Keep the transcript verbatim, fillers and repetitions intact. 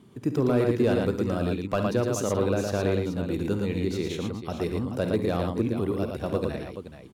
ആയിരത്തി തൊള്ളായിരത്തി അൻപത്തിനാലിൽ പഞ്ചാബ് സർവകലാശാലയിൽ നിന്ന് ബിരുദം നേടിയ ശേഷം അദ്ദേഹം തന്റെ ഗ്രാമത്തിൽ ഒരു അധ്യാപകനായി.